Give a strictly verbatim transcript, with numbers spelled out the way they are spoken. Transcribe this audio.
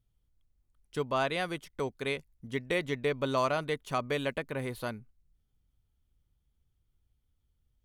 ਚੁਬਾਰਿਆਂ ਵਿਚ ਟੋਕਰੇ ਜਿੱਡੇ ਜਿੱਡੇ ਬਲੌਰਾਂ ਦੇ ਛਾਬੇ ਲਟਕ ਰਹੇ ਸਨ.